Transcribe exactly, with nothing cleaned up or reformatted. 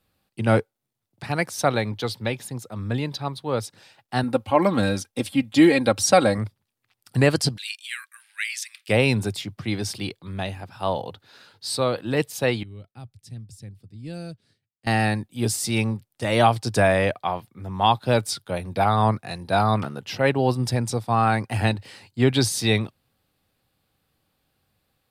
you know, panic selling just makes things a million times worse. And the problem is, if you do end up selling, inevitably you're erasing gains that you previously may have held. So let's say you were up ten percent for the year and you're seeing day after day of the markets going down and down and the trade wars intensifying, and you're just seeing